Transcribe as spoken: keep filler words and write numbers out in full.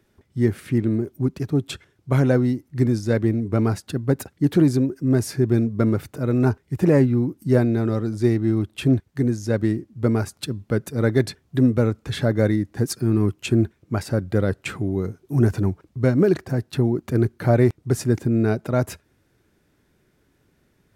የፊልም ውጤቶች ባህላዊ ግንዛቤን በማስጨበጥ የቱሪዝም መስህብን በመፍጠርና የተለያዩ የአኗኗር ዘይቤዎችን ግንዛቤ በማስጨበጥ ረገድ ድንበር ተሻጋሪ ተጽዕኖዎችን ማሳደራቸው እውነት ነው። በመልእክታቸው ጥንካሬ፣ በስለትና ጥራት